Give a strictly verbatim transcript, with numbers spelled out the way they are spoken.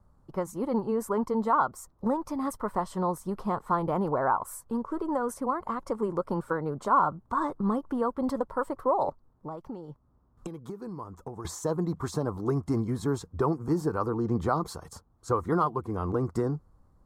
Because you didn't use LinkedIn Jobs. LinkedIn has professionals you can't find anywhere else, including those who aren't actively looking for a new job, but might be open to the perfect role, like me. In a given month, over seventy percent of LinkedIn users don't visit other leading job sites. So if you're not looking on LinkedIn,